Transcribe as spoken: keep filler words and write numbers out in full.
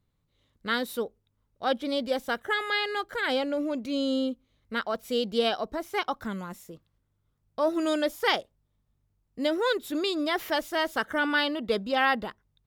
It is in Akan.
Nanso, ɔdwene deɛ sakraman no kaeɛ no ho dinn na ɔtee deɛ ɔpɛ sɛ ɔka no ase. Ɔhunuu no sɛ, ne ho ntumi nyɛ fɛ sɛ sakraman no da biara da.